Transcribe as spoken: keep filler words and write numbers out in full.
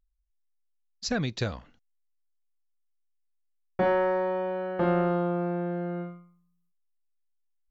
Semitone.